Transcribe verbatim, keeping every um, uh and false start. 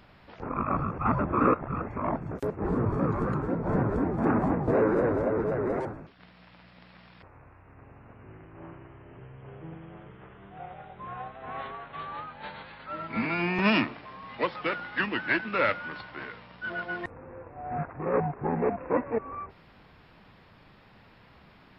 Mm-hmm. What's that fumigating the atmosphere?